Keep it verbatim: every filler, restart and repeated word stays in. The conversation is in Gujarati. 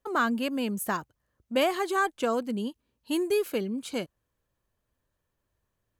માંગે મેમસાબ બે હજાર ચૌદની હિન્દી ફિલ્મ છે.